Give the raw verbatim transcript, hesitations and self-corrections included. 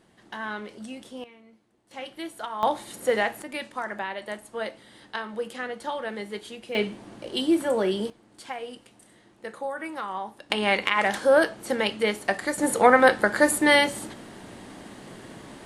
Um, you can take this off, so that's the good part about it. That's what um, we kind of told them, is that you could easily take the cording off and add a hook to make this a Christmas ornament for Christmas.